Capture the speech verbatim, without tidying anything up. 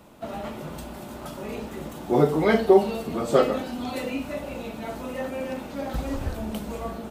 Coges con esto, la sacas.